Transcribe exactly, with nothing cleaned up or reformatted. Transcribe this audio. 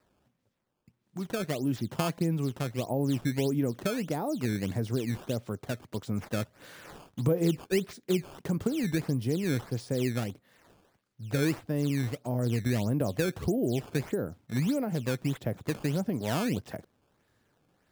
we've talked about Lucy Calkins. We've talked about all of these people. You know, Kelly Gallagher even has written stuff for textbooks and stuff. But it's it's it's completely disingenuous to say, like, those things are the be-all, end-all. They're cool, for sure. I mean, you and I have both used textbooks. There's nothing wrong with textbooks.